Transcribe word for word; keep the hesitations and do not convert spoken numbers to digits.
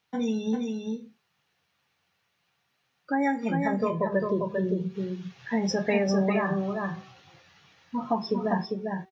นี้ก็ยังเห็นทำตัวปกติดีใครจะไปรู้ล่ะว่าเขาคิดแบบคิดแบบ